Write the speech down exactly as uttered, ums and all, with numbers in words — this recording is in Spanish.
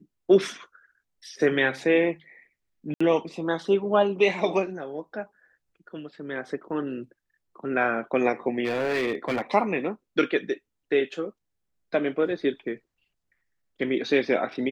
Uf, se me hace lo se me hace igual de agua en la boca que como se me hace con con la con la comida de con la carne, ¿no? Porque de de hecho, también podría decir que que mi o sea, o sea, así mi